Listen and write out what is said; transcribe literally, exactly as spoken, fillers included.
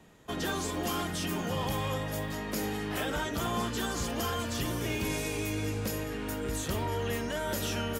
Just what you want, and I know just what you need. It's only natural.